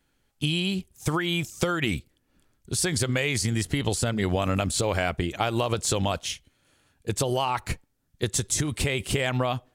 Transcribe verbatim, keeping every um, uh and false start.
E three thirty. This thing's amazing. These people sent me one, and I'm so happy. I love it so much. It's a lock. It's a two K camera.